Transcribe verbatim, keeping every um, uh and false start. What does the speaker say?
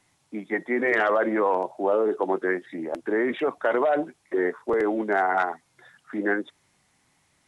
y que tiene a varios jugadores, como te decía, entre ellos Carval, que fue una financiación